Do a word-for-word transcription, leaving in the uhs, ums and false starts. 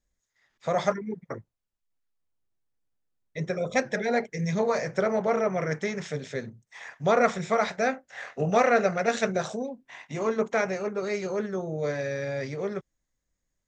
فراح رموه بره. انت لو خدت بالك ان هو اترمى بره مرتين في الفيلم، مره في الفرح ده، ومره لما دخل لاخوه يقول له بتاع ده، يقول له ايه، يقول له آه، يقول له